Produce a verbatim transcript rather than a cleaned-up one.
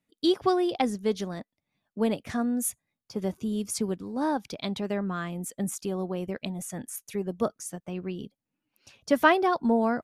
equally as vigilant when it comes to the thieves who would love to enter their minds and steal away their innocence through the books that they read. To find out more